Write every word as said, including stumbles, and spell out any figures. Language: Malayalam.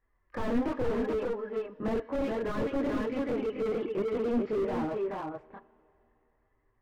കറണ്ട് പോകുകയും മെർക്കുറി നാൽപ്പത് ഡിഗ്രി സെന്റിഗ്രേഡിൽ എത്തുകയും ചെയ്ത അവസ്ഥ.